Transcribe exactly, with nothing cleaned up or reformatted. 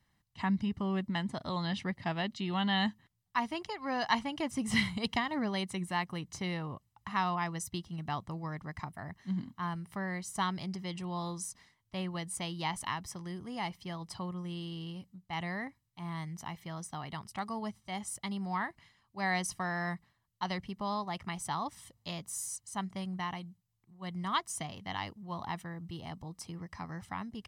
Can people with mental illness recover? Do you want to? I think it. Re- I think it's. Ex- it kind of relates exactly to how I was speaking about the word recover. Mm-hmm. Um, for some individuals, they would say, yes, absolutely. I feel totally better, and I feel as though I don't struggle with this anymore. Whereas for other people like myself, it's something that I would not say that I will ever be able to recover from, because